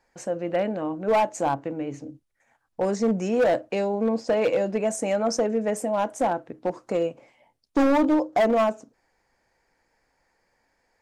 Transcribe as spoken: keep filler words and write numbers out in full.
Nossa vida é enorme. O WhatsApp mesmo. Hoje em dia, eu não sei, eu digo assim, eu não sei viver sem o WhatsApp, porque tudo é no WhatsApp.